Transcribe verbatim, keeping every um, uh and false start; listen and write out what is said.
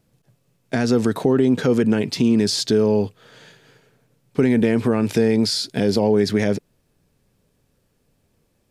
As of recording, COVID nineteen is still putting a damper on things. As always, we have